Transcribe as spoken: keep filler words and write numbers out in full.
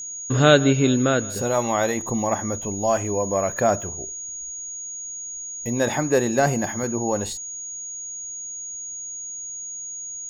هذه المادة. السلام عليكم ورحمة الله وبركاته. إن الحمد لله نحمده ونستعينه